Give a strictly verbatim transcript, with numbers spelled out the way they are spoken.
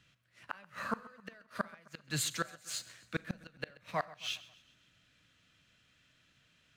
I've heard their cries of distress because of their harsh